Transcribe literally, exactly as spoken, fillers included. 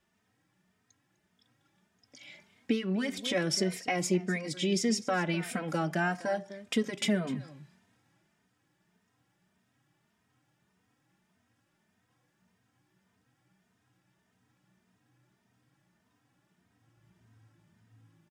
Be with Joseph as he brings Jesus' body from Golgotha to the tomb.